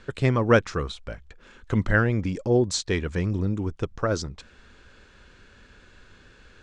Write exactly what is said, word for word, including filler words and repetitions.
There came a retrospect, comparing the old state of England with the present.